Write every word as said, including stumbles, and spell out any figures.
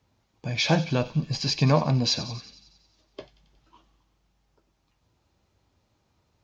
Bei Schallplatten ist es genau andersherum.